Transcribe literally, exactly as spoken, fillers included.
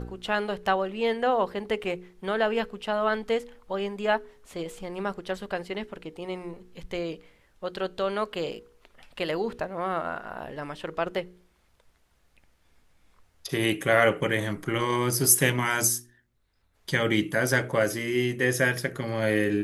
escuchando, está volviendo, o gente que no lo había escuchado antes, hoy en día se, se anima a escuchar sus canciones porque tienen este otro tono que, que le gusta, ¿no? A, a la mayor parte. Sí, claro, por ejemplo, esos temas que ahorita sacó así de salsa como el